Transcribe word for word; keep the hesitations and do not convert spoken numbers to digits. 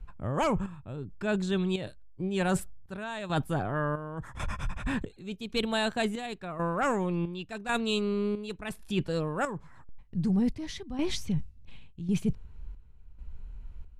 Как же мне не расстраиваться? Ведь теперь моя хозяйка никогда мне не простит. Думаю, ты ошибаешься. Если